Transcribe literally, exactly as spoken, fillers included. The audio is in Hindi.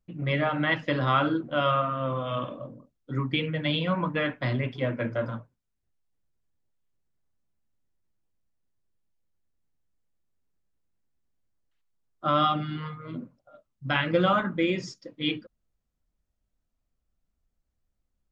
मेरा मैं फिलहाल रूटीन में नहीं हूँ, मगर पहले किया करता था। बैंगलोर बेस्ड एक